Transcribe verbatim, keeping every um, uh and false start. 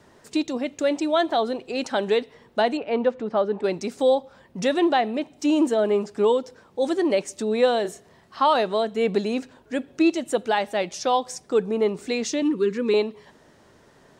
to hit twenty-one thousand eight hundred by the end of two thousand twenty-four, driven by mid-teens earnings growth over the next two years. However, they believe repeated supply-side shocks could mean inflation will remain